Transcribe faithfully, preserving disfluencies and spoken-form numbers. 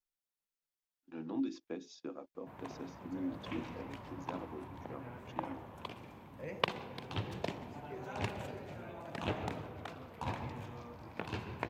Le nom d'espèce se rapporte à sa similitude avec les arbres du genre pine.